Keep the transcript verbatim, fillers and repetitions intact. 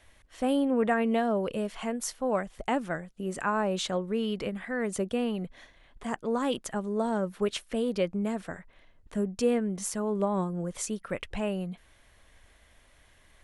Fain would I know if henceforth ever these eyes shall read in hers again that light of love which faded never, though dimmed so long with secret pain.